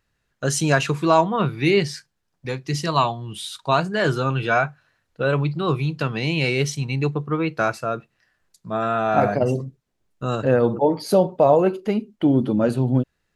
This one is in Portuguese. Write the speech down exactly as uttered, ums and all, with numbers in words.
Assim, acho que eu fui lá uma vez, deve ter, sei lá, uns quase dez anos já. Então eu era muito novinho também, aí assim, nem deu pra aproveitar, sabe? Ah, cara, Mas. Ah, é, o bom de São Paulo é que tem tudo, mas o ruim